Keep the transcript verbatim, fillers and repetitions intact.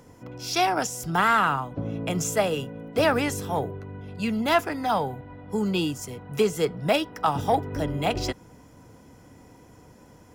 Share a smile and say, there is hope. You never know who needs it. Visit Make a Hope Connection.